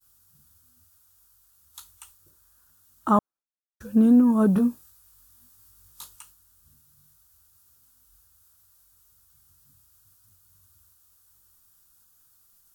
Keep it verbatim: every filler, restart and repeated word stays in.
Àwọn oṣù nínú ọdún.